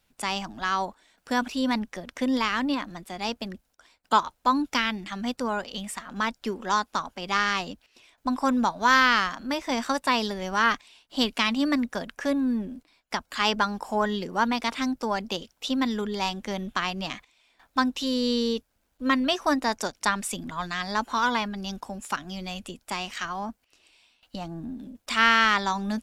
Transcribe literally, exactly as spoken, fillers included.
ใจของเราเพื่อที่มันเกิดขึ้นแล้วเนี่ยมันจะได้เป็นเกราะป้องกันทำให้ตัวเราเองสามารถอยู่รอดต่อไปได้บางคนบอกว่าไม่เคยเข้าใจเลยว่าเหตุการณ์ที่มันเกิดขึ้นกับใครบางคนหรือว่าแม้กระทั่งตัวเด็กที่มันรุนแรงเกินไปเนี่ยบางทีมันไม่ควรจะจดจำสิ่งเหล่านั้นแล้วเพราะอะไรมันยังคงฝังอยู่ในจิตใจเขาอย่างถ้าลองนึก